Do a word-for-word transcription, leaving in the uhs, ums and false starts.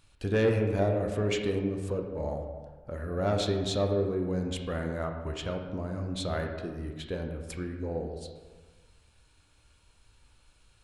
Today have had our first game of football. A harassing southerly wind sprang up, which helped my own side to the extent of three goals.